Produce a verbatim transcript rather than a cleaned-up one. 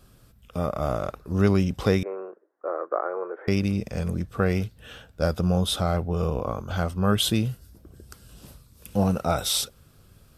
uh, uh, really plaguing uh, the island of Haiti, and we pray that the Most High will um, have mercy on us